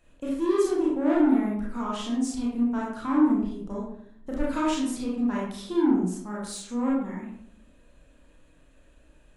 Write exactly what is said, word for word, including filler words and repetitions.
If these are the ordinary precautions taken by common people, the precautions taken by kings are extraordinary.